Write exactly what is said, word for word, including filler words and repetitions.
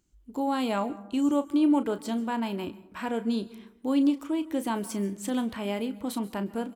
ग'वायाव इउर'पनि मददजों बानायनाय भारतनि बयनिख्रुइ गोजामसिन सोलोंथायारि फसंथानफोर